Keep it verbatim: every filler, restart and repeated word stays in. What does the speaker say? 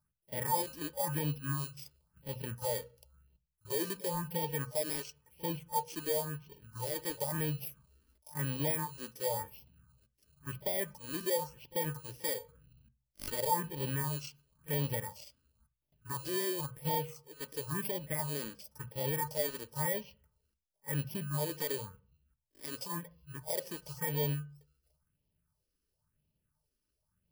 أراد الأرجنتينيين في القاع، ذلك because of Thomas' first accident greater damage and long returns. Despite legal strength before, the road remains dangerous. The D A would press the provincial government to prioritize repairs and keep monitoring until the R fifty-seven